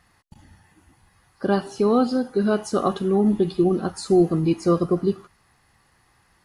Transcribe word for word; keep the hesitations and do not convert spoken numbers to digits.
Graciosa gehört zur Autonomen Region Azoren, die zur Republik